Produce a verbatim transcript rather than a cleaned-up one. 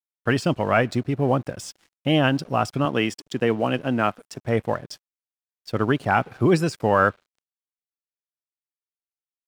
Pretty simple, right? Do people want this? And last but not least, do they want it enough to pay for it? So to recap, who is this for?